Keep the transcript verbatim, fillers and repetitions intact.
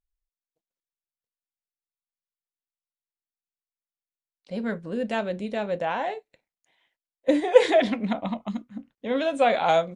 They were blue, dabba dee dabba die? I don't know. You remember that song? Um,